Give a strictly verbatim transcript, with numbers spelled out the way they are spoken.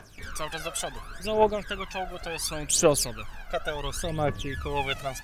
cały czas do przodu. Załogą tego czołgu to są trzy osoby. K T Eurosomak, czyli kołowy transport.